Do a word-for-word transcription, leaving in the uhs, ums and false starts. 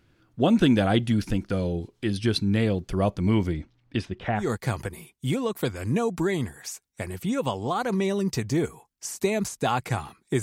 One thing that I do think, though, is just nailed throughout the movie is the cap. Your company. You look for the no-brainers. And if you have a lot of mailing to do, Stamps dot com is